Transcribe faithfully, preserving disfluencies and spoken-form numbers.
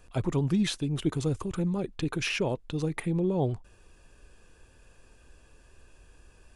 I put on these things because I thought I might take a shot as I came along.